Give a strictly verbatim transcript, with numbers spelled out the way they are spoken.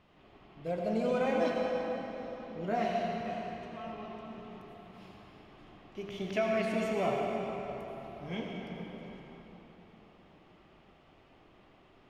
दर्द नहीं हो रहा है ना? हो रहा है कि खींचाव महसूस हुआ? हम्म